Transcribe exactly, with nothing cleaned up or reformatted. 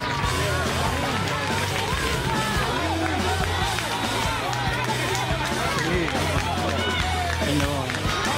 Ano?